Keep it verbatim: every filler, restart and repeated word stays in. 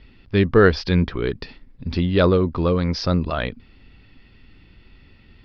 They burst into it, into yellow glowing sunlight.